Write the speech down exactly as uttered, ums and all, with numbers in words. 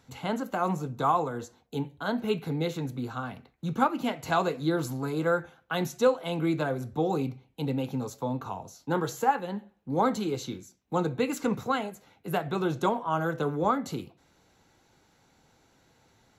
tens of thousands of dollars in unpaid commissions behind. You probably can't tell that years later, I'm still angry that I was bullied into making those phone calls. Number seven, warranty issues. One of the biggest complaints is that builders don't honor their warranty.